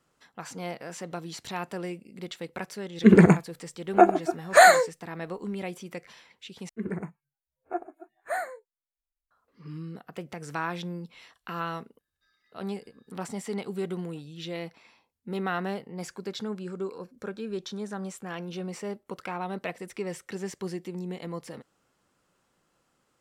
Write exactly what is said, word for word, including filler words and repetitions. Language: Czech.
Vlastně se bavíš s přáteli, kde člověk pracuje, když řekne, že pracuje v cestě domů, že jsme hosté, že se staráme o umírající, tak všichni... Hmm, a teď tak zvážní. A oni vlastně si neuvědomují, že my máme neskutečnou výhodu proti většině zaměstnání, že my se potkáváme prakticky veskrze s pozitivními emocemi.